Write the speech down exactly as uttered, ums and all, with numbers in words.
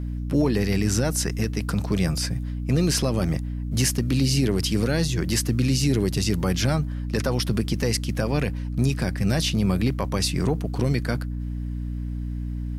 поле реализации этой конкуренции. Иными словами, дестабилизировать Евразию, дестабилизировать Азербайджан для того, чтобы китайские товары никак иначе не могли попасть в Европу, кроме как